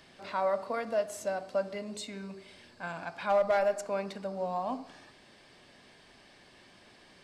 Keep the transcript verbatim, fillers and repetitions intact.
Power cord that's uh, plugged into uh, a power bar that's going to the wall.